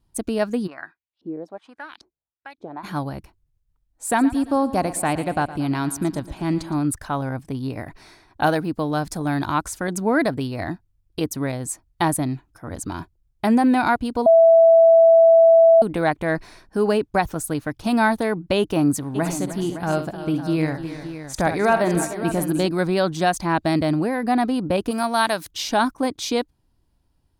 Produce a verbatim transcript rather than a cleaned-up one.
Recipe of the Year. Here's what she thought, by Jenna Helwig. Some people get excited about the announcement of Pantone's Color of the Year. Other people love to learn Oxford's Word of the Year. It's Riz, as in charisma. And then there are people like director who wait breathlessly for King Arthur Baking's Recipe of the Year. Start your ovens, because the big reveal just happened and we're gonna be baking a lot of chocolate chip